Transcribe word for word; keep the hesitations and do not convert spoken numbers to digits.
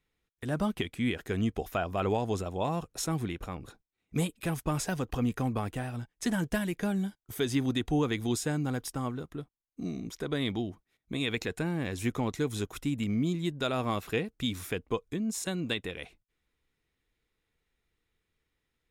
La Banque Q est reconnue pour faire valoir vos avoirs sans vous les prendre. Mais quand vous pensez à votre premier compte bancaire, tu sais, dans le temps à l'école, là, vous faisiez vos dépôts avec vos scènes dans la petite enveloppe. Là. Hum, c'était bien beau. Mais avec le temps, ce vieux compte-là vous a coûté des milliers de dollars en frais, puis vous ne faites pas une scène d'intérêt.